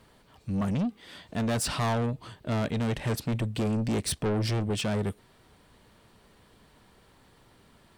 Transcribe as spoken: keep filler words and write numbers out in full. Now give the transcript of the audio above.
money, and that's how uh, you know it helps me to gain the exposure which I require